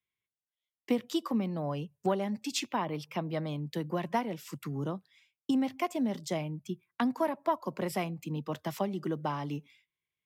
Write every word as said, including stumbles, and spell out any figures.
Per chi come noi vuole anticipare il cambiamento e guardare al futuro, i mercati emergenti, ancora poco presenti nei portafogli globali,